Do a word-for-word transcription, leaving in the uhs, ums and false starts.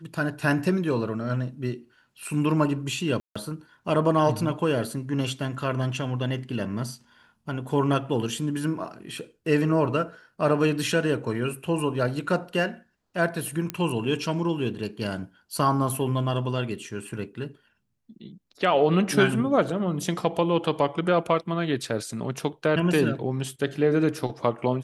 bir tane tente mi diyorlar ona, hani bir sundurma gibi bir şey yaparsın. Arabanın Hı hı. altına koyarsın. Güneşten, kardan, çamurdan etkilenmez. Hani korunaklı olur. Şimdi bizim a- ş- evin orada arabayı dışarıya koyuyoruz. Toz oluyor. Ya yıkat gel. Ertesi gün toz oluyor, çamur oluyor direkt yani. Sağından solundan arabalar geçiyor sürekli. Ya onun çözümü Yani var canım. Onun için kapalı otoparklı bir apartmana geçersin. O çok ya dert değil. mesela O müstakil evde de çok farklı